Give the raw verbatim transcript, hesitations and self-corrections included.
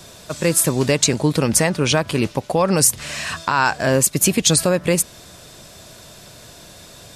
predstavu u Dečijem kulturnom centru Žak ili Pokornost, a specifičnost ove predstave